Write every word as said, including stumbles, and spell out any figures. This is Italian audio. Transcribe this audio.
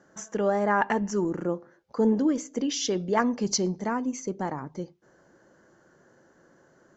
Il nastro era azzurro, con due strisce bianche centrali separate.